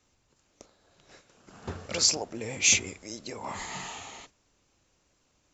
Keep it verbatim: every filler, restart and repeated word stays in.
расслабляющее видео